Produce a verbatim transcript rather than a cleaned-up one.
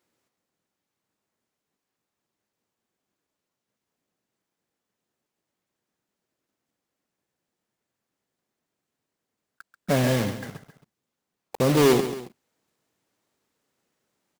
É, cara. Quando